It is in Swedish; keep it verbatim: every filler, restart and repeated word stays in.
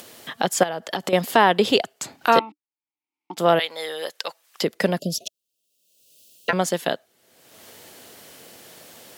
Att, så här, att, att det är en färdighet. Ja. Typ, att vara i nuet och typ kunna koncentrera sig för att